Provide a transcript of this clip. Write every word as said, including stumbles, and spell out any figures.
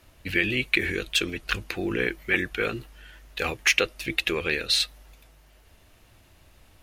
Die Valley gehört zur Metropole Melbourne, der Hauptstadt Victorias.